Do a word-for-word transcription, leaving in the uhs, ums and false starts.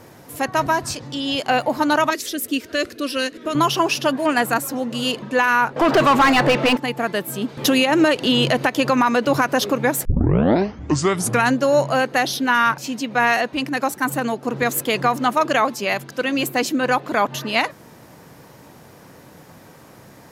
Fetować i uhonorować wszystkich tych, którzy ponoszą szczególne zasługi dla kultywowania tej pięknej tradycji. Czujemy i takiego mamy ducha też Kurpiowskiego. Ze względu też na siedzibę pięknego skansenu Kurpiowskiego w Nowogrodzie, w którym jesteśmy rokrocznie.